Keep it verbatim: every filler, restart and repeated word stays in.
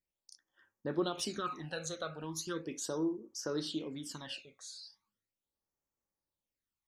Nebo například intenzita budoucího pixelu se liší o více než x.